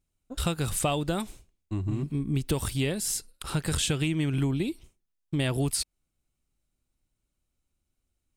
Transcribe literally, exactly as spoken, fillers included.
אחר כך פאודה, מתוך יס, אחר כך שרים עם לולי, מערוץ